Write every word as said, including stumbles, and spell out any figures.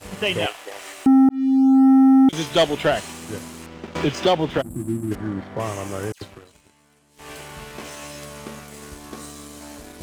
Say no. It's double track. Yeah. It's double track. If you respond, I'm not interested.